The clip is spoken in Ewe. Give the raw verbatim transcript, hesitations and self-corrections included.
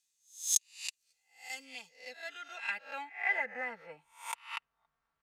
ene, teƒeɖoɖo atɔ̃, ele blaeve.